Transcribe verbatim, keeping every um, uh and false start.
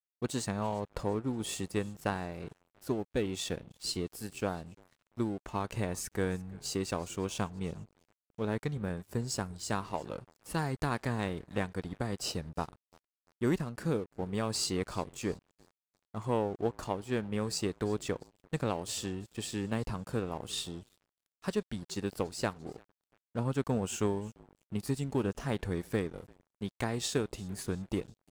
我只想要投入时间在做备审、写自传、录 podcast 跟写小说上面。我来跟你们分享一下好了。在大概两个礼拜前吧，有一堂课我们要写考卷，然后我考卷没有写多久，那个老师就是那一堂课的老师，他就笔直的走向我，然后就跟我说：“你最近过得太颓废了，你该设停损点，